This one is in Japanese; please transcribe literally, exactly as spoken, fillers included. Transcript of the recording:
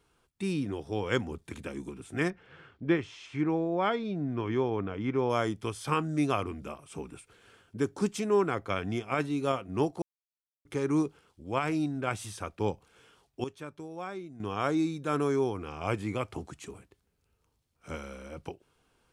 T の方へ持ってきたいうことですね。で白ワインのような色合いと酸味があるんだそうです。で口の中に味が残けるワインらしさとお茶とワインの間のような味が特徴やで。へえやっぱ